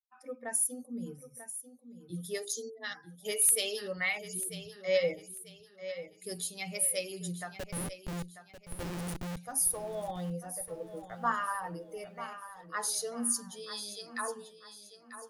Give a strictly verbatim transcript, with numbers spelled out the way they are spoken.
para cinco meses. E que eu tinha receio, né? Receio, é, é, que eu tinha receio de estar perdendo notificações, até pelo meu trabalho, ter, né, a chance de ali